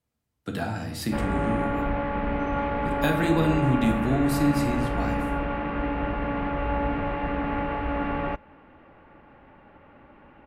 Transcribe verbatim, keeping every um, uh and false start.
But I say to you, that everyone who divorces his wife